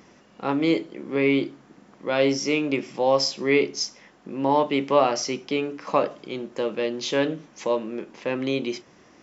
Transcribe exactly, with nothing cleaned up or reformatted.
Amid rising divorce rates, more people are seeking court intervention for family disputes.